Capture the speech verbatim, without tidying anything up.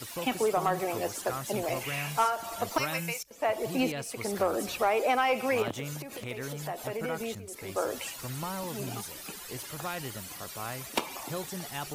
I can't believe I'm arguing this, but anyway. Uh, a plan with base set is easy to converge, right? And I agree, it's a stupid base set, but it is easy to converge. For Mile of Music is provided in part by Hilton Apple